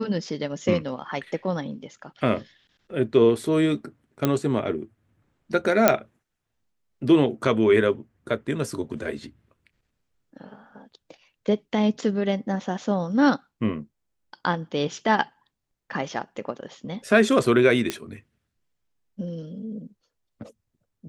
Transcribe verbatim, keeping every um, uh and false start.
主でもそういうのは入ってこないんですか？あ、えっと、そういう可能性もある。だから、どの株を選ぶかっていうのはすごく大事。あー絶対潰れなさそうなうん。安定した会社ってことですね。最初はそれがいいでしょうね。うん。